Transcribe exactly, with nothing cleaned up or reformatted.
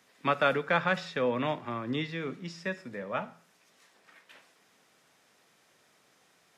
またルカはち章のにじゅういち節では、